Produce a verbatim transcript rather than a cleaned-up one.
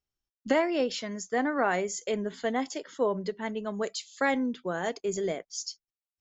Variations then arise in the phonetic form depending on which "friend" word is ellipsed.